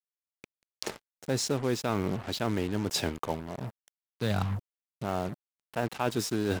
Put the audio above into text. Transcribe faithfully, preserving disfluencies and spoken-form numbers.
在社会上好像没那么成功哦。对啊，那但他就是